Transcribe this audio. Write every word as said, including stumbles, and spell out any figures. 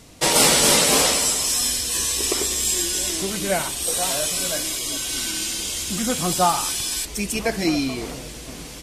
是不是？你这长沙，飞机都可以。